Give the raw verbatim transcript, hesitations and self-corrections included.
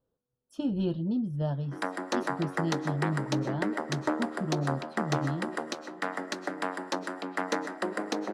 Ttidiren imezdaɣ-is iseggasen-agi ineggura deg ukukru n tugdi.